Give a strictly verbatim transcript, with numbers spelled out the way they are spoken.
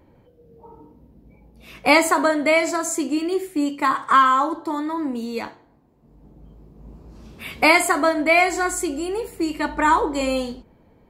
Essa bandeja significa a autonomia. Essa bandeja significa para alguém